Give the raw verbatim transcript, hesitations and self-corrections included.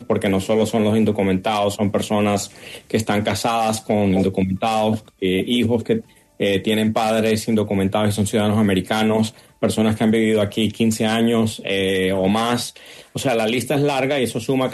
porque no solo son los indocumentados, son personas que están casadas con indocumentados, eh, hijos que eh, tienen padres indocumentados y son ciudadanos americanos, personas que han vivido aquí quince años eh, o más. O sea, la lista es larga y eso suma